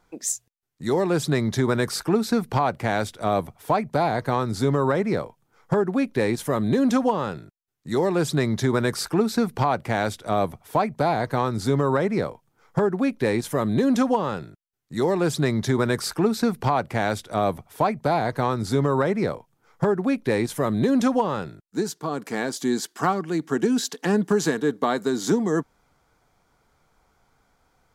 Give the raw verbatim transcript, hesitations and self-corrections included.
Thanks. You're listening to an exclusive podcast of Fight Back on Zoomer Radio. Heard weekdays from noon to one. You're listening to an exclusive podcast of Fight Back on Zoomer Radio. Heard weekdays from noon to one. You're listening to an exclusive podcast of Fight Back on Zoomer Radio. Heard weekdays from noon to one. This podcast is proudly produced and presented by the Zoomer